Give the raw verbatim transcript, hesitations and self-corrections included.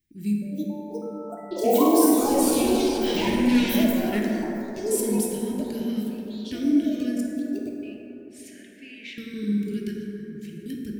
संस्थापकः town hall सर्वेषां पुरतः विज्ञापति।